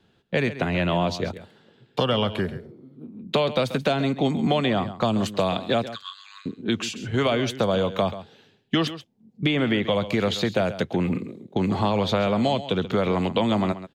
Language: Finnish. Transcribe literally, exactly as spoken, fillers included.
Erittäin hieno asia. Todellakin. Toivottavasti tämä niin kuin monia kannustaa jatkamaan. Yksi hyvä ystävä, joka just viime viikolla kirjoisi sitä, että kun, kun haluaisi ajella moottoripyörällä, mutta ongelmana